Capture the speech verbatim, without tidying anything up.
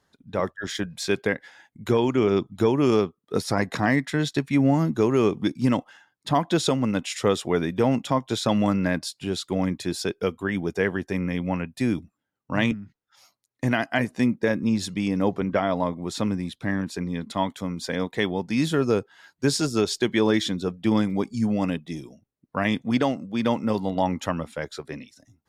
Doctor should sit there. Go to a go to a, a psychiatrist if you want. Go to a, you know, talk to someone that's trustworthy. Don't talk to someone that's just going to sit, agree with everything they want to do, right? Mm-hmm. And I, I think that needs to be an open dialogue with some of these parents, and you know, talk to them and say, okay, well, these are the this is the stipulations of doing what you want to do, right? We don't we don't know the long term effects of anything.